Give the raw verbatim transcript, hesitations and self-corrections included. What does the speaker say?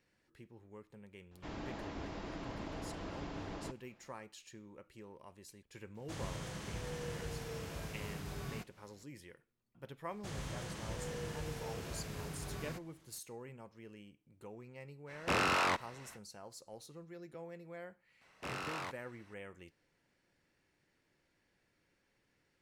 people who worked on the game knew big companies as well, so they tried to appeal obviously to the mobile game players and made the puzzles easier. But the problem with that as well is that it kind of all just melts together with the story not really going anywhere. The puzzles themselves also don't really go anywhere, and they very rarely